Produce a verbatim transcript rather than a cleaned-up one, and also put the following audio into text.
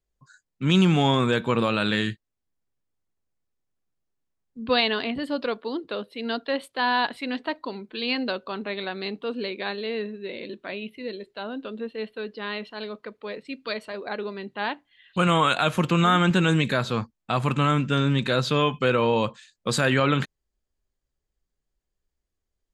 Mínimo de acuerdo a la ley. Bueno, ese es otro punto. Si no te está, si no está cumpliendo con reglamentos legales del país y del estado, entonces esto ya es algo que puede, sí puedes a- argumentar. Bueno, ¿No? afortunadamente no es mi caso. Afortunadamente no es mi caso, pero, o sea, yo hablo en